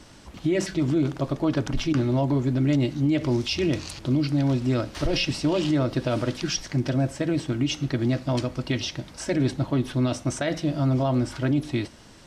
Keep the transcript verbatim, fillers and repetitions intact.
Если вы по какой-то причине налоговое уведомление не получили, то нужно его сделать. Проще всего сделать это, обратившись к интернет-сервису «Личный кабинет налогоплательщика». Сервис находится у нас на сайте, а на главной странице есть.